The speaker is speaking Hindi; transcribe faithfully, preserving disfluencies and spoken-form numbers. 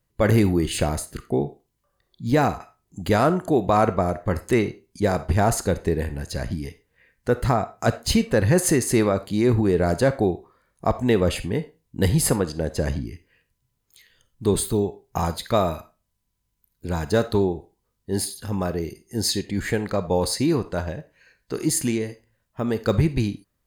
पढ़े हुए शास्त्र को या ज्ञान को बार बार पढ़ते या अभ्यास करते रहना चाहिए तथा अच्छी तरह से सेवा किए हुए राजा को अपने वश में नहीं समझना चाहिए। दोस्तों, आज का राजा तो हमारे इंस्टीट्यूशन का बॉस ही होता है, तो इसलिए हमें कभी भी